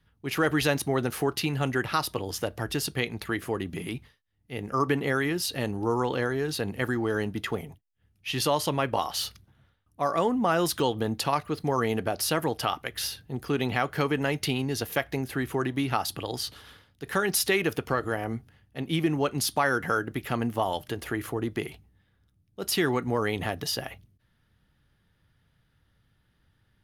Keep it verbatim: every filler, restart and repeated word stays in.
which represents more than fourteen hundred hospitals that participate in three forty B in urban areas and rural areas and everywhere in between. She's also my boss. Our own Miles Goldman talked with Maureen about several topics, including how COVID nineteen is affecting three forty B hospitals, the current state of the program, and even what inspired her to become involved in three forty B. Let's hear what Maureen had to say.